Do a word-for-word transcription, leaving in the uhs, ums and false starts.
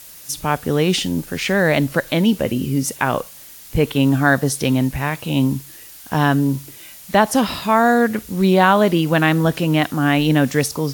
population for sure. And for anybody who's out picking, harvesting, and packing, um, that's a hard reality when I'm looking at my, you know, Driscoll's